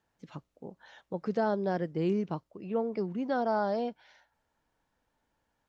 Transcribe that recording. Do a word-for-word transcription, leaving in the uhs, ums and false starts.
받고 뭐 그다음 날은 내일 받고 이런 게 우리나라의